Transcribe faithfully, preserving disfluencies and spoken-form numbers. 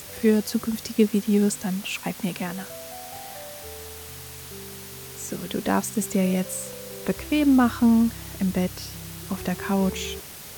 für zukünftige Videos, dann schreib mir gerne. So, du darfst es dir jetzt bequem machen, im Bett, auf der Couch,